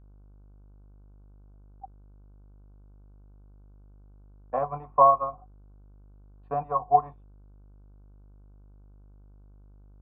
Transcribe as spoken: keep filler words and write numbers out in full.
Heavenly Father, send your Holy